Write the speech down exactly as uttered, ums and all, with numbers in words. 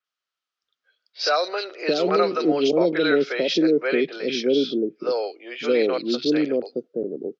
Salmon is Salmon one of the most popular fish and very delicious, though usually not sustainable.